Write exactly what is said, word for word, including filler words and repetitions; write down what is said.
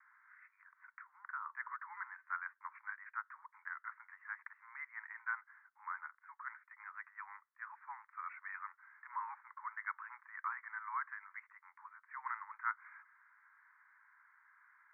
viel zu tun gab. Der Kulturminister lässt noch schnell die Statuten der öffentlich-rechtlichen Medien ändern, um einer zukünftigen Regierung die Reform zu erschweren. Immer offenkundiger bringt sie eigene Leute in wichtigen Positionen unter.